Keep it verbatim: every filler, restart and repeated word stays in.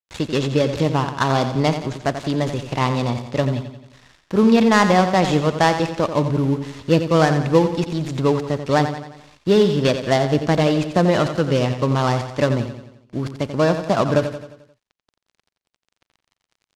při těžbě dřeva, ale dnes už patří mezi chráněné stromy. Průměrná délka života těchto obrů je kolem dva tisíce dvě stě let. Jejich větve vypadají samy o sobě jako malé stromy. Ústek vojovce obrovský.